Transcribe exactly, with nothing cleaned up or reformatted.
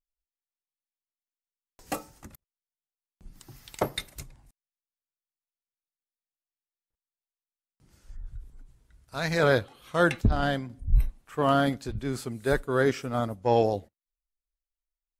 I had a hard time trying to do some decoration on a bowl.